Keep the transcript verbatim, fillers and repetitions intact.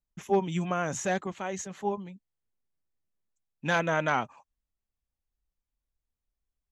for me? You mind sacrificing for me? Nah, nah, nah.